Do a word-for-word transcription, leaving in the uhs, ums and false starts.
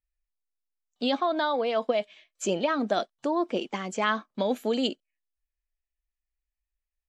以后呢，我也会尽量的多给大家谋福利。